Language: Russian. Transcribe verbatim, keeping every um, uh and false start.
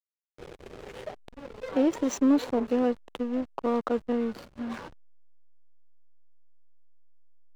Есть ли смысл делать прививку, когда весна?